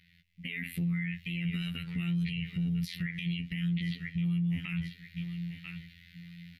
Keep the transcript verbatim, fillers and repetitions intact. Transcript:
Therefore, the above equality holds for any bounded normal.